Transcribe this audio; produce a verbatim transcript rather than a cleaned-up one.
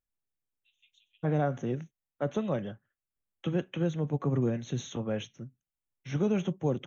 Está garantido. Então, olha, tu, vê- tu vês uma pouca vergonha, não sei se soubeste. Jogadores do Porto